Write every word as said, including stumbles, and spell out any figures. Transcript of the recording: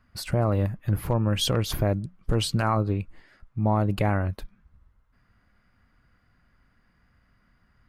Australia, and former SourceFed personality Maude Garrett.